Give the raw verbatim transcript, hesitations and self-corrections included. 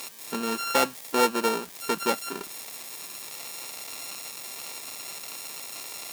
in a suborbital trajectory.